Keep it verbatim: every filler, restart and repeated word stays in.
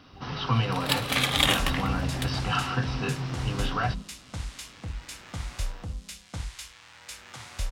swimming away. That's when I discovered that he was rescued.